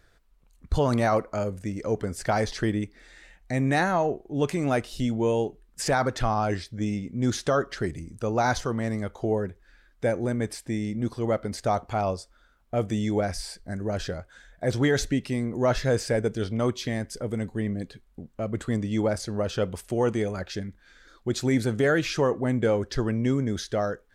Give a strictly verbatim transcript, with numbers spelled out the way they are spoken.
pulling out of the Open Skies Treaty, and now looking like he will sabotage the New START Treaty, the last remaining accord that limits the nuclear weapon stockpiles of the U S and Russia. As we are speaking, Russia has said that there's no chance of an agreement uh, between the U S and Russia before the election, which leaves a very short window to renew New START